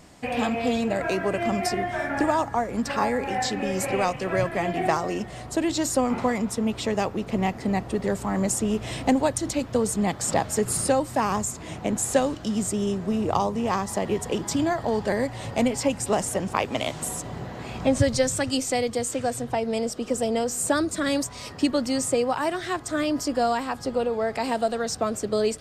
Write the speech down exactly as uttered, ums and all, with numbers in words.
campaign. They're able to come to throughout our entire H E Bs throughout the Rio Grande Valley. So it is just so important to make sure that we connect, connect with your pharmacy and what to take those next steps. It's so fast and so easy. We only ask that it's eighteen or older, and it takes less than five minutes. And so just like you said, it does take less than five minutes because I know sometimes people do say, well, I don't have time to go. I have to go to work. I have other responsibilities.